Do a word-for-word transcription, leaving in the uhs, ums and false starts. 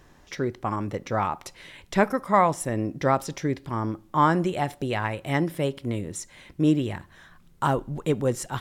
truth bomb that dropped. Tucker Carlson drops a truth bomb on the F B I and fake news media. Uh, it was one